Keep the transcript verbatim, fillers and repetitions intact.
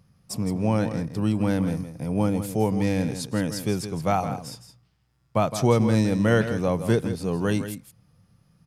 One in three women and one in four men experience physical violence. About twelve million Americans are victims of rape,